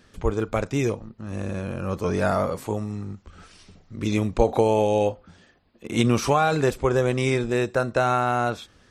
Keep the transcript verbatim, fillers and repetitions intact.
Después del partido, eh, el otro día fue un vídeo un poco inusual, después de venir de tantas